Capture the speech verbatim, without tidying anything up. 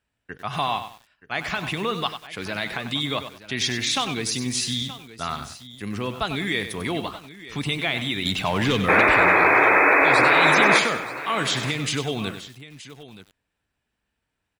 啊，来看评论吧。首先来看第一个，这是上个星期啊，这么说半个月左右吧，铺天盖地的一条热门的评论，告诉大家一件事儿：二十天之后呢，